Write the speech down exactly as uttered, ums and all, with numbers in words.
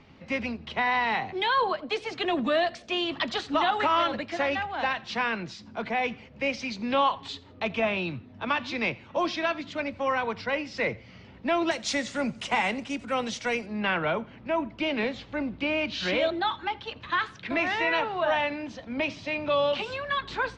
Didn't care. No, this is gonna work, Steve. I just Look, know I it will because I know her. Can't take that chance, okay? This is not a game. Imagine it. All she'll have is twenty-four hour Tracy. No lectures from Ken, keeping her on the straight and narrow. No dinners from Deirdre. She'll not make it past Crewe. Missing her friends, missing us. Can you not trust